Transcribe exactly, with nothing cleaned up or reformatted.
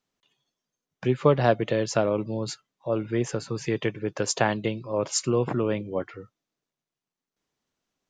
Preferred habitats are almost always associated with standing or slow-flowing water.